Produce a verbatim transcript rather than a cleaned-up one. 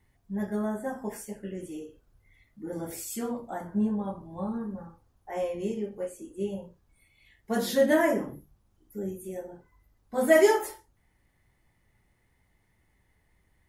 На глазах у всех людей было все одним обманом, а я верю по сей день. Поджидаю, то и дело. Позовет